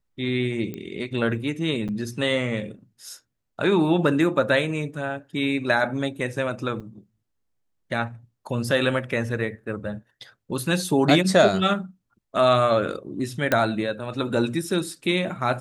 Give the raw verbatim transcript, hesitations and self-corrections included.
कि एक लड़की थी जिसने, अभी वो बंदी को पता ही नहीं था कि लैब में कैसे, मतलब क्या, कौन सा एलिमेंट कैसे रिएक्ट करता है। उसने सोडियम अच्छा। को ना अ, इसमें डाल दिया था, मतलब गलती से उसके हाथ